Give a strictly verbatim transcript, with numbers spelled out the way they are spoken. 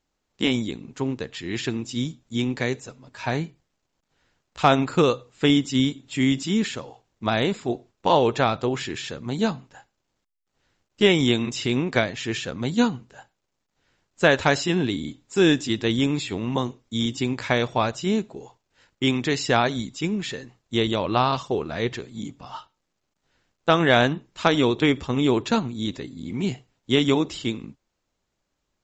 电影中的直升机应该怎么开？坦克、飞机、狙击手、埋伏、爆炸都是什么样的？电影情感是什么样的？在他心里，自己的英雄梦已经开花结果，秉着侠义精神，也要拉后来者一把。当然，他有对朋友仗义的一面，也有挺